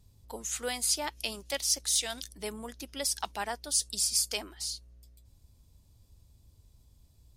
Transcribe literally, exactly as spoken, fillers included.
confluencia e intersección de múltiples aparatos y sistemas.